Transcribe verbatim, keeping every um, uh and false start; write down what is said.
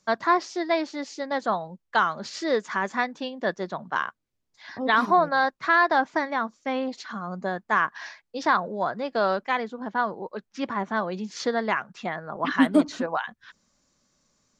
呃，它是类似是那种港式茶餐厅的这种吧。然后 OK，呢，它的分量非常的大。你想，我那个咖喱猪排饭，我我鸡排饭我已经吃了两天了，我还没吃完。